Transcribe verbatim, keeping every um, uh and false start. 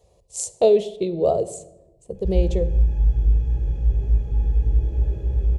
So she was, said the Major.